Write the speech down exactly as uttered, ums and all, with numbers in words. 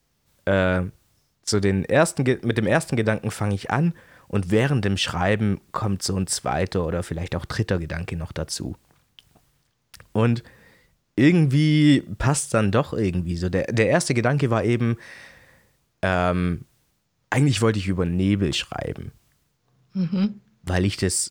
Äh, so den ersten, mit dem ersten Gedanken fange ich an und während dem Schreiben kommt so ein zweiter oder vielleicht auch dritter Gedanke noch dazu. Und irgendwie passt dann doch irgendwie so. Der, der erste Gedanke war eben, ähm, eigentlich wollte ich über Nebel schreiben, mhm. weil ich das